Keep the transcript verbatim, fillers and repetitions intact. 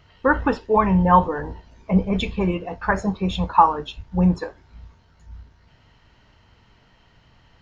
Burke was born in Melbourne and educated at Presentation College, Windsor.